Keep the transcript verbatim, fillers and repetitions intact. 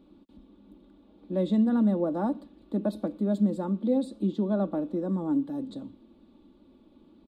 La gent de la meva edat té perspectives més àmplies i juga la partida amb avantatge.